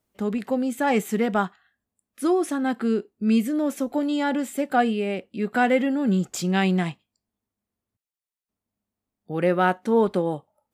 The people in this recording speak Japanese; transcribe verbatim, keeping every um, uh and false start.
飛び込みさえすれば、造作なく水の底にある世界へ行かれるのに違いない。俺はとうとう